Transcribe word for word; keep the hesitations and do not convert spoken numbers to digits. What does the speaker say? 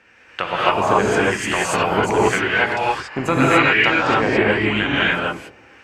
Darauf hat es in der letzten Ausgabe gemerkt. In seiner Zeit dachte er, er